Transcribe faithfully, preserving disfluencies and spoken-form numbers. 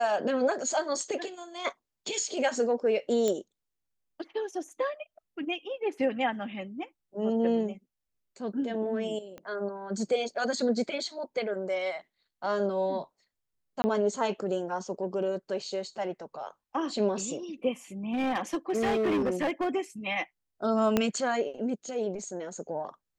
あ、でもなんかさ、あの素はい。敵なね、景色がすごくいい。そうそう、スターリングアップね、いいですよね、あの辺ね。とってもうん、ね。うんとってもうん。いい。あの、自転私も自転車持ってるんで、あうん。の、たまにサイクリングあそこぐるっと一周したりとかあ、します。いいですね。あそこうサイクリングーん。最高ですね。ああ、めちゃいめっちゃいいですね、あそこは。